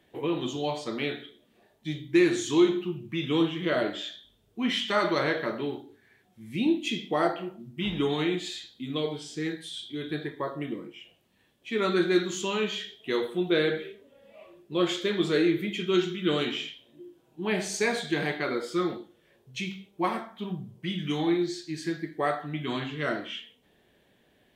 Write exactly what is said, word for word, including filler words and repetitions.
Vamos um orçamento de dezoito bilhões de reais. O Estado arrecadou vinte e quatro bilhões e novecentos e oitenta e quatro milhões. Tirando as deduções, que é o Fundeb, nós temos aí vinte e dois bilhões. Um excesso de arrecadação de quatro bilhões e cento e quatro milhões de reais.